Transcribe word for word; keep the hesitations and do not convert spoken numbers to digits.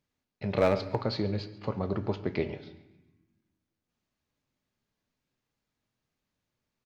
En raras ocasiones forma grupos pequeños.